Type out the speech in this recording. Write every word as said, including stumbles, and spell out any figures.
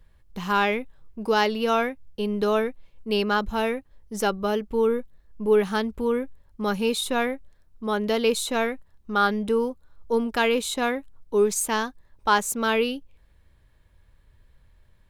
ধাৰ, গোৱালিয়ৰ, ইন্দোৰ, নেমাভৰ, জব্বলপুৰ, বুৰহানপুৰ, মহেশ্বৰ, মণ্ডলেশ্বৰ, মাণ্ডু, ওমকাৰেশ্বৰ, ওড়ছা, পাচমাঢ়ি